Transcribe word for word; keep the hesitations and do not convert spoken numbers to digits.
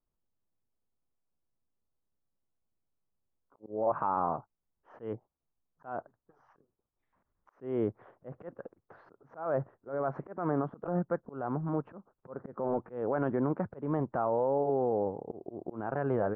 Wow, sí. Sa- Sí, es que, t- ¿sabes? Lo que pasa es que también nosotros especulamos mucho porque como que, bueno, yo nunca he experimentado u- una realidad